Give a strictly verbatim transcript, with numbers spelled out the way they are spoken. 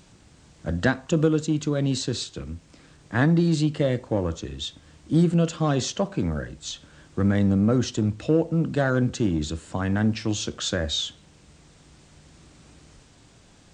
Adaptability to any system and easy care qualities, even at high stocking rates, remain the most important guarantees of financial success.